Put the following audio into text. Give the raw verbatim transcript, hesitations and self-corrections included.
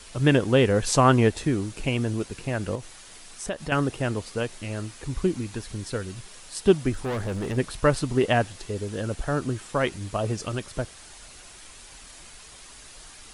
A minute later, Sonia, too, came in with the candle, set down the candlestick, and, completely disconcerted, stood before him, inexpressibly agitated and apparently frightened by his unexpected